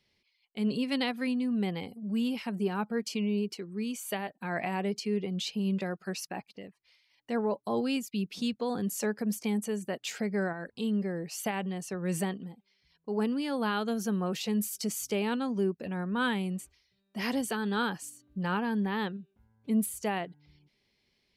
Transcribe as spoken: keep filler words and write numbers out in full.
And even every new minute, we have the opportunity to reset our attitude and change our perspective. There will always be people and circumstances that trigger our anger, sadness, or resentment. But when we allow those emotions to stay on a loop in our minds, that is on us, not on them. Instead,